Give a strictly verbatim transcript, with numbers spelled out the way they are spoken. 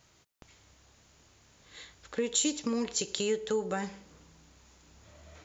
включить мультики ютуба